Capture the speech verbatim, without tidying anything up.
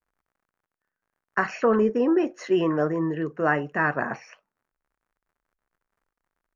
Allwn i ddim eu trin fel unrhyw blaid arall.